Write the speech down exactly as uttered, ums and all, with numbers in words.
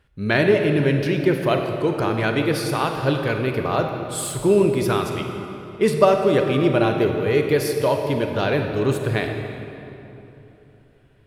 میں نے انوینٹری کے فرق کو کامیابی کے ساتھ حل کرنے کے بعد سکون کی سانس لی، اس بات کو یقینی بناتے ہوئے کہ اسٹاک کی مقداریں درست ہیں۔